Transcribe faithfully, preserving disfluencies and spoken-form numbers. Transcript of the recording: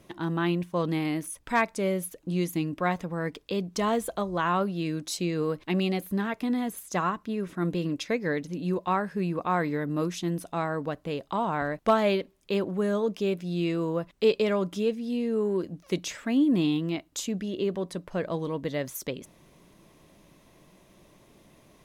a mindfulness practice using breath work, it does allow you to, I mean, it's not going to stop you from being triggered. You are who you are. Your emotions are what they are, but it will give you, it, it'll give you the training to be able to put a little bit of space.